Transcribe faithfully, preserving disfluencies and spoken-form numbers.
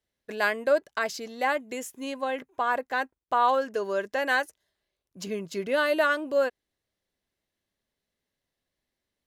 ऑर्लांडोंत आशिल्ल्या डिस्नीवर्ल्ड पार्कांत पावल दवरतनाच झिणझिण्यो आयल्यो आंगभर.